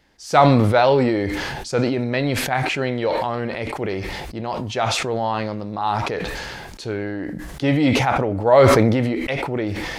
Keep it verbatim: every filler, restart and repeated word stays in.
some value so that you're manufacturing your own equity. You're not just relying on the market to give you capital growth and give you equity